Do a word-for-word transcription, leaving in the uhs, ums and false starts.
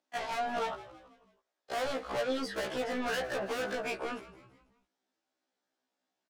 طيب كويس، واكيد المرتب برضه بيكون